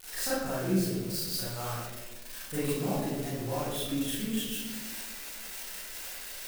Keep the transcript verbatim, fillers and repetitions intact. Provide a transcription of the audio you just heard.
Certains leasing necessaire. They did not intend large speech features.